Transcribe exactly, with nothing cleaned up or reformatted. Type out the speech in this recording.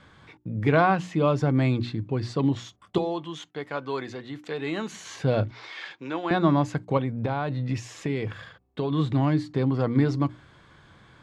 graciosamente, pois somos todos pecadores. A diferença não é na nossa qualidade de ser. Todos nós temos a mesma